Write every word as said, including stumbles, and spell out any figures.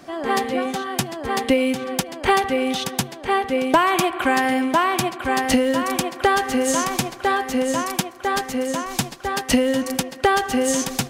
Did haddish haddish by hit crime by hit crime till that is that is that is till that is